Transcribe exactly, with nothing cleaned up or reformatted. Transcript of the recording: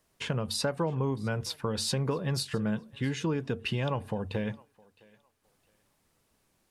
of several movements for a single instrument, usually the pianoforte.